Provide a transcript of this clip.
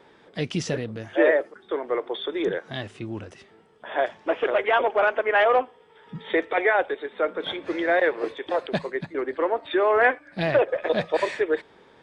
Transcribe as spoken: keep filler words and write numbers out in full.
E chi sarebbe? Eh, questo non ve lo posso dire. Eh, figurati. Eh, Ma se paghiamo quarantamila euro? Se pagate sessantacinquemila euro e si fate un pochettino di promozione, eh. forse questo